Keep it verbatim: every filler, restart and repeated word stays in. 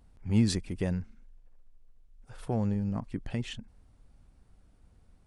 Music again. The forenoon occupation.